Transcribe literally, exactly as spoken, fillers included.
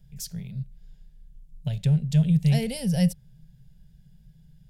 screen. Like, don't don't you think it is? It's